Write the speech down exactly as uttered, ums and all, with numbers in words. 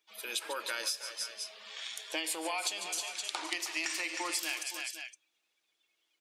Finished pork, guys. Thanks for watching. We'll get to the intake ports next.